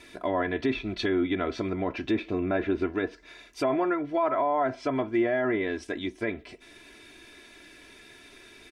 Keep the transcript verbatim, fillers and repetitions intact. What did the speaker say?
or in addition to, you know, some of the more traditional measures of risk. So I'm wondering, what are some of the areas that you think